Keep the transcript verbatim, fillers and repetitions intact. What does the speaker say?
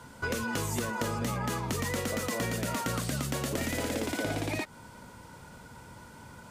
Ladies and gentlemen, performance Bangsa Leuka.